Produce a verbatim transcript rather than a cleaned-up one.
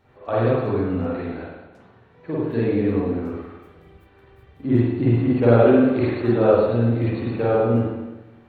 ayak oyunlarıyla çok zengin oluyor. İhtikarın, iktidasın, irtikarın